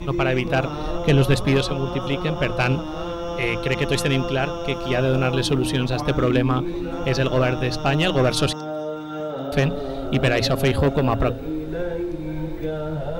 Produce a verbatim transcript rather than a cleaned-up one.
para evitar que els despidos se multipliquen. Per tant, eh, crec que tots tenim clar que qui ha de donar-li solucions a aquest problema és el govern d'Espanya, el govern social, i per això Feijóo com a